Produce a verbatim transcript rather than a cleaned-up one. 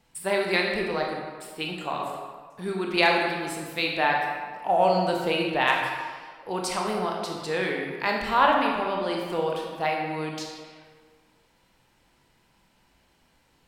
So they were the only people I could think of who would be able to give me some feedback on the feedback or tell me what to do. And part of me probably thought they would